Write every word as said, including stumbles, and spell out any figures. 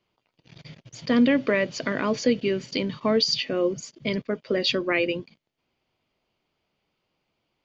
Standardbreds are also used in horse shows and for pleasure riding.